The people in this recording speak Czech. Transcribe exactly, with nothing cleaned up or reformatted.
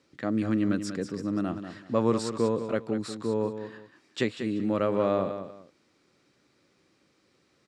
Říkám jihoněmecké, to znamená Bavorsko, Rakousko, Čechy, Morava,